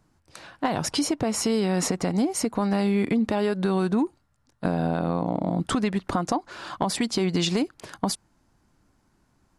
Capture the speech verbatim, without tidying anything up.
Alors, ce qui s'est passé euh, cette année, c'est qu'on a eu une période de redoux euh, en tout début de printemps. Ensuite, il y a eu des gelées. Ensuite,